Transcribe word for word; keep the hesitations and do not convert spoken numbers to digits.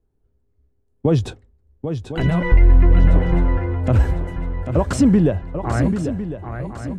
وجد وجد انا اقسم بالله اقسم بالله